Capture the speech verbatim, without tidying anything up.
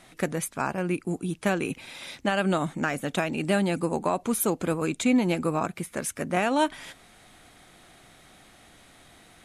kada stvarali u Italiji. Naravno, najznačajniji deo njegovog opusa upravo i čine njegova orkestarska dela.